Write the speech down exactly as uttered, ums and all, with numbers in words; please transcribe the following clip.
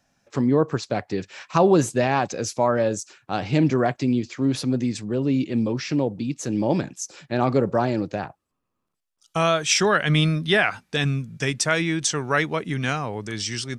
From your perspective, how was that as far as uh, him directing you through some of these really emotional beats and moments? And I'll go to Brian with that. Uh, sure. I mean, yeah. Then they tell you to write what you know. There's usually